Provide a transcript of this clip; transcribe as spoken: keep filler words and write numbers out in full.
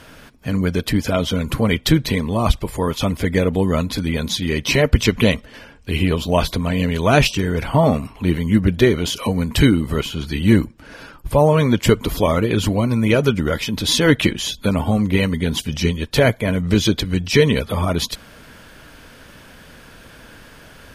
and with the two thousand twenty-two team lost before its unforgettable run to the N C double A championship game. The Heels lost to Miami last year at home, leaving Hubert Davis oh and two versus the U. Following the trip to Florida is one in the other direction to Syracuse, then a home game against Virginia Tech and a visit to Virginia, the hottest